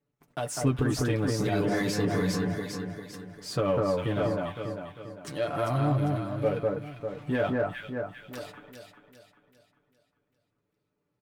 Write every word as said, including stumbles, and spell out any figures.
That's slippery stainless steel. Very slippery. So, you know. Yeah, I don't know. But, yeah. Yeah. Yeah.